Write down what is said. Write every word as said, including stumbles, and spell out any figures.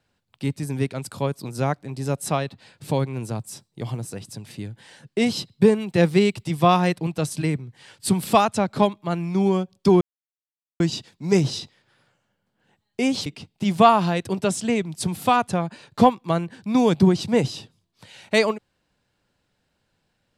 geht diesen Weg ans Kreuz und sagt in dieser Zeit folgenden Satz, Johannes sechzehn vier. Ich bin der Weg, die Wahrheit und das Leben. Zum Vater kommt man nur durch, durch mich. Ich, die Wahrheit und das Leben. Zum Vater kommt man nur durch mich. Hey, und